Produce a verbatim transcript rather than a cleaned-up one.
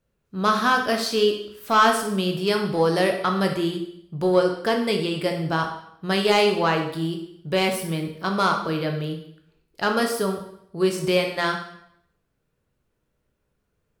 ꯃꯍꯥꯛ ꯑꯁꯤ fast medium bowler ꯑꯃꯗꯤ ꯕꯣꯜ ꯀꯟꯅ ꯌꯩꯒꯟꯕ ꯃꯌꯥꯏꯋꯥꯏꯒꯤ ꯕꯦꯠꯁꯃꯦꯟ ꯑꯃ ꯑꯣꯏꯔꯝꯃꯤ, ꯑꯃꯁꯨꯡ ꯋꯤꯁꯗꯦꯟꯅ